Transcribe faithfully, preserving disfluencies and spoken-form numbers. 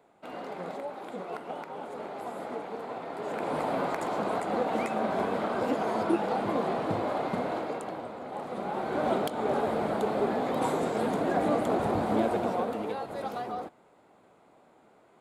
宮崎市